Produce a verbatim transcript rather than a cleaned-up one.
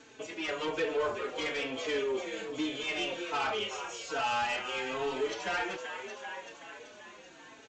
To be a little bit more forgiving to beginning hobbyists. Uh, if you wish to try this